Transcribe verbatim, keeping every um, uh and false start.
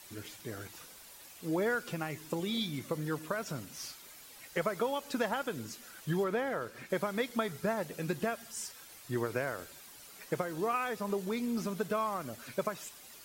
your Spirit. Where can I flee from your presence? If I go up to the heavens, you are there. If I make my bed in the depths, you are there. If I rise on the wings of the dawn, if I